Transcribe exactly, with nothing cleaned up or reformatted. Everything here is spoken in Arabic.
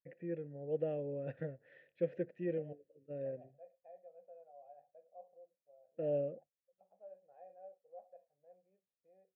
كتير الموضوع ده وشُفت كتير يعني الموضوع ده كنت يعني. محتاج حاجة مثلًا أو محتاج أخرج ف آه. حصلت معايا إن أنا رُحت الحمام جِبت